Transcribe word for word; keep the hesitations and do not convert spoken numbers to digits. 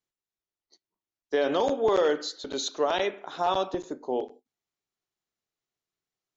There are no words to describe how difficult.